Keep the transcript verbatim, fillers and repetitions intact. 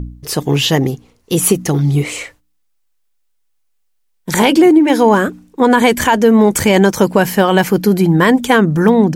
ne seront jamais, et c'est tant mieux. Règle numéro un, on arrêtera de montrer à notre coiffeur la photo d'une mannequin blonde